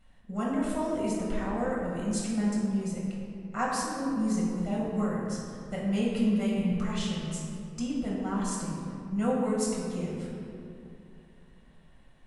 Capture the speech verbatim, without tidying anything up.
Wonderful is the power of instrumental music, absolute music without words that may convey impressions, deep and lasting, no words could give.